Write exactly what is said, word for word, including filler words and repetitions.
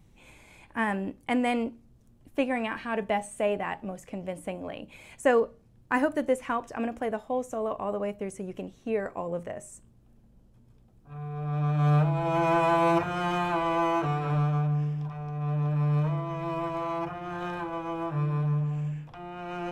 Um, and then figuring out how to best say that most convincingly. So I hope that this helped. I'm going to play the whole solo all the way through so you can hear all of this.